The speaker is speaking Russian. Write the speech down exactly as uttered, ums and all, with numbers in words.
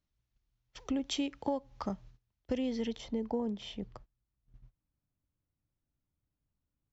включи окко призрачный гонщик